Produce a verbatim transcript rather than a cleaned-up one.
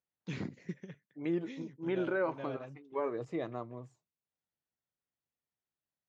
Mil, mil una, rebos una con las cien guardias, así ganamos.